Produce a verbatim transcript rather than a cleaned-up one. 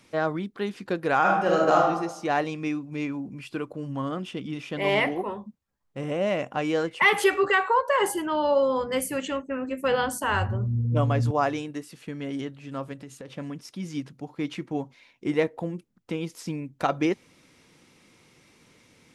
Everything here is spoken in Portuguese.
É, a Ripley fica grávida, ela dá à luz esse alien meio, meio mistura com humano che- e xenomorfo. Eco. É, aí ela, É tipo. tipo o que acontece no, nesse último filme que foi lançado. Não, mas o alien desse filme aí de noventa e sete é muito esquisito, porque, tipo, ele é como. Tem, assim, cabeça